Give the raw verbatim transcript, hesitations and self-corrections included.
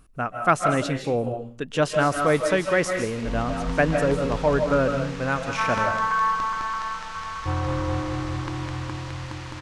That fascinating form that just now swayed so gracefully in the dance bends over the horrid burden without a shudder.